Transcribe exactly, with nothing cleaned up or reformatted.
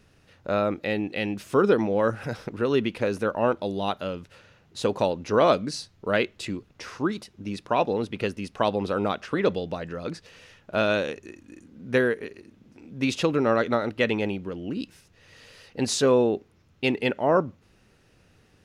Um, and, and furthermore, really because there aren't a lot of so-called drugs, right, to treat these problems, because these problems are not treatable by drugs, uh, they're, these children are not getting any relief. And so in, in our